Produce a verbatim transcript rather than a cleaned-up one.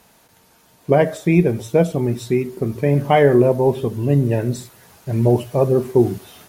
Flaxseed and sesame seed contain higher levels of lignans than most other foods.